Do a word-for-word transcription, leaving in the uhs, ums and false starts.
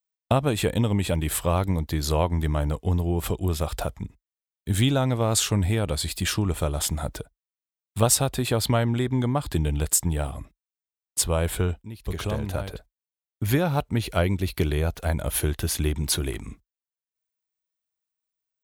Aber ich erinnere mich an die Fragen und die Sorgen, die meine Unruhe verursacht hatten. Wie lange war es schon her, dass ich die Schule verlassen hatte? Was hatte ich aus meinem Leben gemacht in den letzten Jahren? Zweifel nicht gestellt hatte. Wer hat mich eigentlich gelehrt, ein erfülltes Leben zu leben?